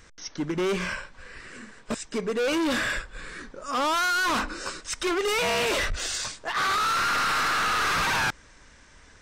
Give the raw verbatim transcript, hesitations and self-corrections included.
Skibidi. Skibidi. Ah! Skibidi! Ah!